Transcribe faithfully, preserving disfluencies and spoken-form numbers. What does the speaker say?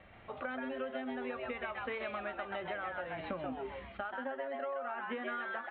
ઉપરાંત મિત્રો જેમ નવી અપડેટ આપશે એમાં અમે તમને જણાવતા રહીશું. સાથે સાથે મિત્રો રાજ્યના